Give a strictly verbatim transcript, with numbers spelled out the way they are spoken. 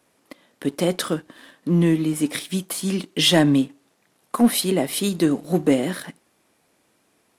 Peut-être ne les écrivit-il jamais, confie la fille de Roubert.